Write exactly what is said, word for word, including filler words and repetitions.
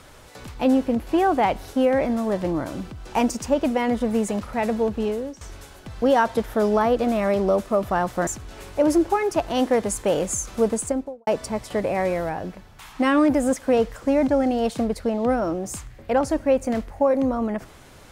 And you can feel that here in the living room. And to take advantage of these incredible views, we opted for light and airy, low-profile furniture. It was important to anchor the space with a simple white textured area rug. Not only does this create clear delineation between rooms, it also creates an important moment of